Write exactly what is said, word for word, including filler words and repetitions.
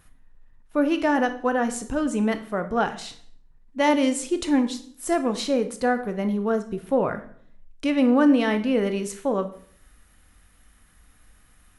for he got up what I suppose he meant for a blush. That is, he turned several shades darker than he was before, giving one the idea that he is full of